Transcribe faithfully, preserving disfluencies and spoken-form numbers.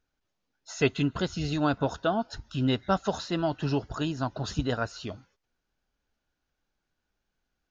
C'est une précision importante qui n'est pas forcément toujours prise en considération.